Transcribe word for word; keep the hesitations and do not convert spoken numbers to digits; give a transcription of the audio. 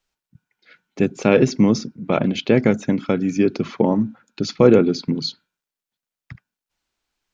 Der Zarismus war eine stärker zentralisierte Form des Feudalismus.